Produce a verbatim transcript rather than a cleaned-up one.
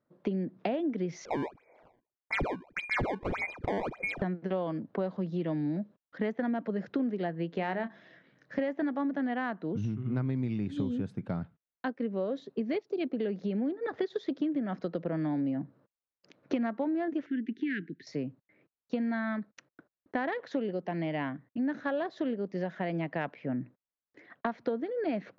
την έγκριση ανδρών που έχω γύρω μου. Χρειάζεται να με αποδεχτούν δηλαδή και άρα χρειάζεται να πάω με τα νερά τους. Mm-hmm. Να μην μιλήσω ουσιαστικά. Ακριβώς. Η δεύτερη επιλογή μου είναι να θέσω σε κίνδυνο αυτό το προνόμιο και να πω μια διαφορετική άποψη και να ταράξω λίγο τα νερά ή να χαλάσω λίγο τη ζαχαρένια κάποιον. Αυτό δεν είναι εύκολο.